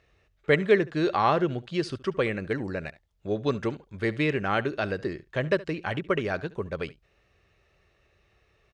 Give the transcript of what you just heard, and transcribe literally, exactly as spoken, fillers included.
பெண்களுக்கு ஆறு முக்கிய சுற்றுப்பயணங்கள் உள்ளன, ஒவ்வொன்றும் வெவ்வேறு நாடு அல்லது கண்டத்தை அடிப்படையாகக் கொண்டவை.